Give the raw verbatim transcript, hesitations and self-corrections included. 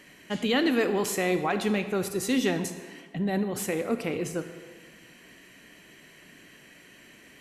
At the end of it, we'll say, why'd you make those decisions? And then we'll say, okay, is the